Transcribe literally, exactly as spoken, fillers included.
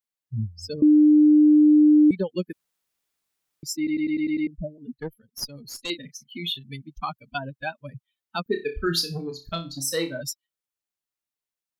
Mm-hmm. So we don't look at we see it entirely different. So state execution, maybe talk about it that way. How could the person who has come to save us